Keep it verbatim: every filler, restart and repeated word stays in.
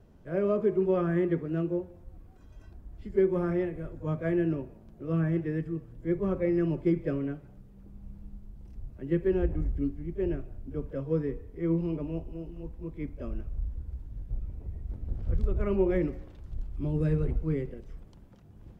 Yayo wako tumbo haende kunango. Sitwe ko haende ko kaina no. Lo haende zetu twe ko kaina mo Cape Town na. Anje pena du du pena Doctor Hode e uhonga mo mo mo Cape Town na. Atuka karamo gaino. Mau vai vai poeta.